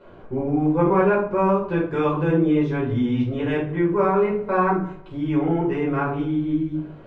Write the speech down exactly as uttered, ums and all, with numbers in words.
Ouvre-moi la porte, cordonnier joli, je n'irai plus voir les femmes qui ont des maris.